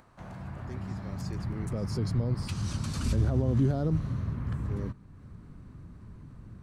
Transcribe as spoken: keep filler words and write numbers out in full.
I think he's about six months. About six months. And how long have you had him? For